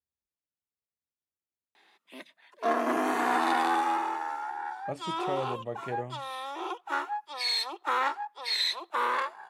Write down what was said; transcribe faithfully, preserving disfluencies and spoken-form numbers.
¿Has escuchado del vaquero?